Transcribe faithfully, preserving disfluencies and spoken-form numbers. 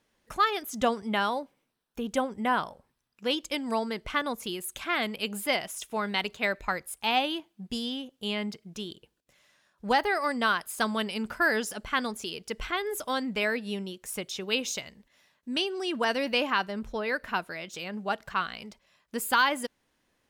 Clients don't know. They don't know. Late enrollment penalties can exist for Medicare Parts A, B, and D. Whether or not someone incurs a penalty depends on their unique situation, mainly whether they have employer coverage and what kind, the size of